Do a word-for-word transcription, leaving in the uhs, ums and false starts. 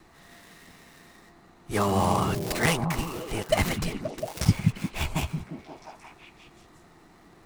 Your drink is evident.